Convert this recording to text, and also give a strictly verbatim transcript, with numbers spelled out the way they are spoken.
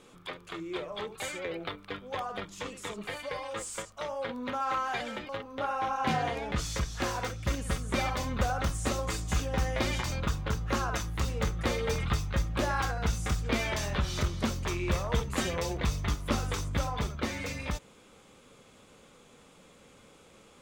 Kyoto, while the jigs unfolds. Oh my, oh my. How the kisses on, but it's so strange. How to feel good, that understand. Kyoto, first it's gonna be.